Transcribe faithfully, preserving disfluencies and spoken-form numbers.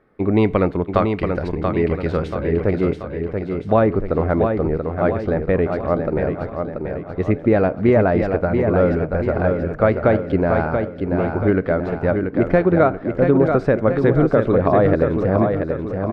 niin, niin paljon tullut takkiin niin paljon tässä niin viime kisoissa, ei jotenkin, jotenkin vaikuttanut Hamilton aika silleen periksi antaneelta. Ja sitten vielä, vielä isketään niin löylyä pesällä. Kaikki, kaikki nämä niin hylkäykset, ja mitkä ei kuitenkaan, täytyy muistaa se, että vaikka se hylkäys oli ihan aiheellinen, sehän